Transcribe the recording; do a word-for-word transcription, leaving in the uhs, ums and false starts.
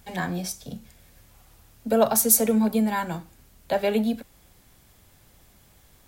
náměstí. Bylo asi sedm hodin ráno. Davy lidí